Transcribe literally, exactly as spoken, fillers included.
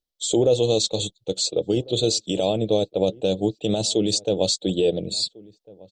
Suures osas kasutatakse seda võitluses Iraani toetavate huti mässuliste vastu Jeemenis.